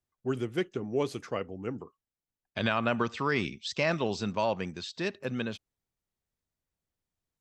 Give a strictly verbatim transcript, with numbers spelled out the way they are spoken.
where the victim was a tribal member. And now number three, scandals involving the Stitt administration.